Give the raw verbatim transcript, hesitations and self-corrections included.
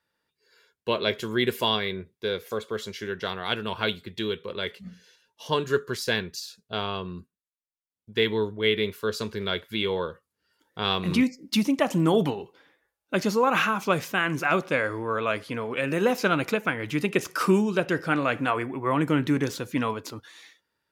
But like to redefine the first person shooter genre, I don't know how you could do it, but like one hundred percent um, they were waiting for something like V R. Um, and do you, do you think that's noble? Like there's a lot of Half-Life fans out there who are like, you know, they left it on a cliffhanger. Do you think it's cool that they're kind of like, no, we, we're only going to do this if, you know, it's a,